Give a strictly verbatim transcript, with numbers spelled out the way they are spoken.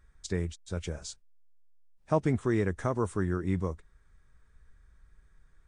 stage, such as helping create a cover for your ebook,